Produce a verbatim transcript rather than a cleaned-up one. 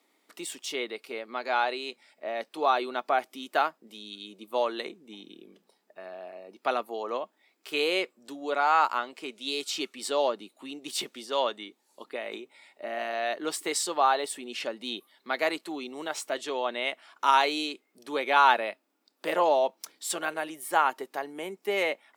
ti succede che magari eh, tu hai una partita di, di volley, di, eh, di pallavolo, che dura anche dieci episodi, quindici episodi, ok? Eh, lo stesso vale su Initial D. Magari tu in una stagione hai due gare, però sono analizzate talmente